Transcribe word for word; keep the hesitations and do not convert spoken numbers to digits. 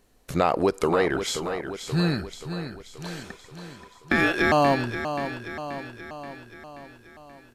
not with the Raiders. With the Raiders. Hmm. Hmm. Um, um, um, um, um.